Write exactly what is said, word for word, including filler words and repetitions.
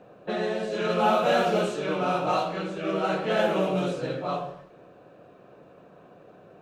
Et sur la berge, sur la barque, sur laquelle on ne sait pas